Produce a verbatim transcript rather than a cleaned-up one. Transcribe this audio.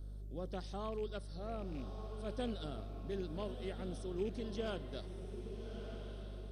وتحار الأفهام فتنأى بالمرء عن سلوك الجادة.